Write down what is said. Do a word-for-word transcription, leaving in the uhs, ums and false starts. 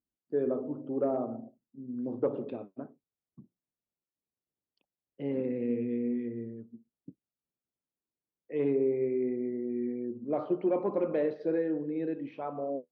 che è la cultura nordafricana. E, e la struttura potrebbe essere unire, diciamo,